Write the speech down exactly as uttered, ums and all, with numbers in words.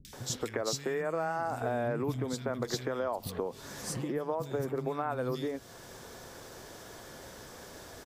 perché alla sera, eh, l'ultimo mi sembra che sia alle otto. Io a volte il tribunale, l'udienza